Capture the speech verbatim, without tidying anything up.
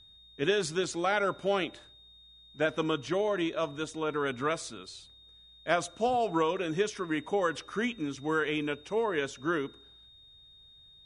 It is this latter point that the majority of this letter addresses. As Paul wrote, and history records, Cretans were a notorious group.